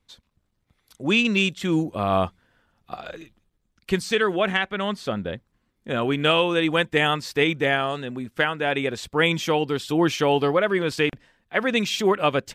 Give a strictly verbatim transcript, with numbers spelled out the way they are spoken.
We need to uh, uh, consider what happened on Sunday. You know, we know that he went down, stayed down, and we found out he had a sprained shoulder, sore shoulder, whatever you want to say. Everything short of a